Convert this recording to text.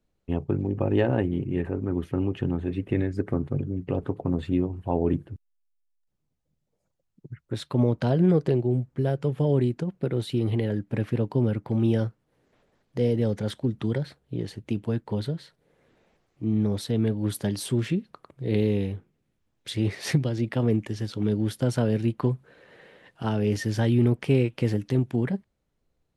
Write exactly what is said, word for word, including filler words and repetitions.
comida pues muy variada y, y esas me gustan mucho. No sé si tienes de pronto algún plato conocido favorito. Pues como tal no tengo un plato favorito, pero sí en general prefiero comer comida de, de otras culturas y ese tipo de cosas. No sé, me gusta el sushi. eh, sí, sí, básicamente es eso. Me gusta, saber rico. A veces hay uno que, que es el tempura.